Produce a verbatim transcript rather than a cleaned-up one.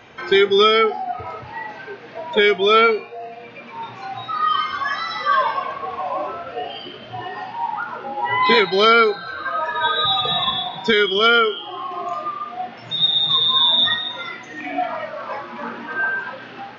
Two blue. Two blue. Two blue. Two blue.